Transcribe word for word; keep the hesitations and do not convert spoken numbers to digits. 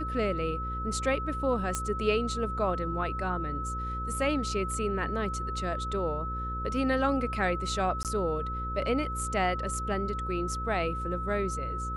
clearly, and straight before her stood the angel of God in white garments, the same she had seen that night at the church door. But he no longer carried the sharp sword, but in its stead a splendid green spray full of roses.